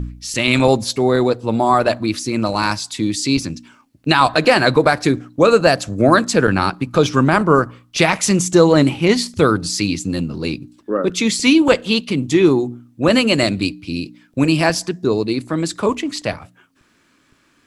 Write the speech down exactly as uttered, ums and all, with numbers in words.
Same old story with Lamar that we've seen the last two seasons. Now, again, I go back to whether that's warranted or not, because remember, Jackson's still in his third season in the league. Right. But you see what he can do winning an M V P when he has stability from his coaching staff.